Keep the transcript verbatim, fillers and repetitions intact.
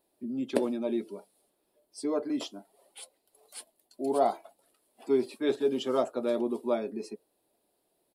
ничего не налипло. Все отлично. Ура! То есть теперь в следующий раз, когда я буду плавить для себя,